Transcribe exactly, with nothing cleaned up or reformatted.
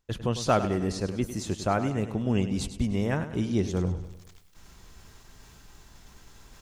responsabile dei servizi sociali nei comuni di Spinea e Jesolo.